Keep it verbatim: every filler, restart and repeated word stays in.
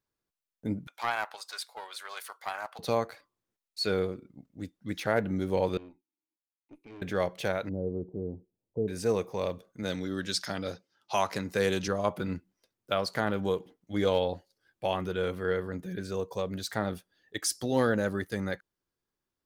And the Pineapples Discord was really for pineapple talk. So we we tried to move all the the drop chatting over to Theta Club, and then we were just kinda hawking Theta Drop, and that was kind of what we all bonded over over in Theta Club and just kind of exploring everything that